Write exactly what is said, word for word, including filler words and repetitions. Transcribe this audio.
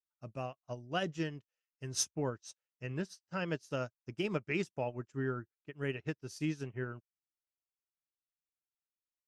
about a legend in sports. And this time it's the, the game of baseball, which we are getting ready to hit the season here